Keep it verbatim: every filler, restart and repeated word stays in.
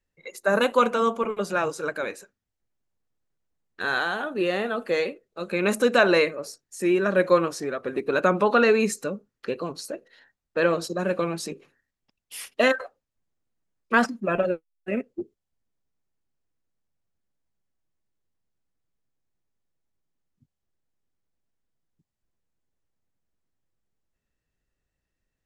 Está recortado por los lados en la cabeza. Ah, bien, ok. Ok, no estoy tan lejos. Sí, la reconocí, la película. Tampoco la he visto, que conste, pero sí la reconocí. Eh, ah, sí, claro. eh,